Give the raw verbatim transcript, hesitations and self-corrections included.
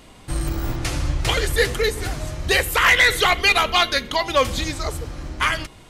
But you see, Christians, the silence you have made about the coming of Jesus, and